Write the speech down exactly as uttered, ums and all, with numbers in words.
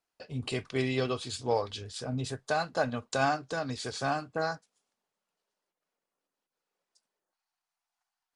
In che periodo si svolge? Se- Anni settanta, anni ottanta, anni sessanta?